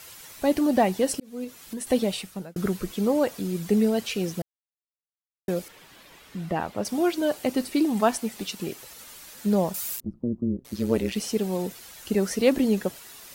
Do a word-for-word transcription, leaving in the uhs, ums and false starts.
Поэтому да, если вы настоящий фанат группы Кино и до мелочей знаете, да, возможно, этот фильм вас не впечатлит. Но поскольку его режиссировал Кирилл Серебренников,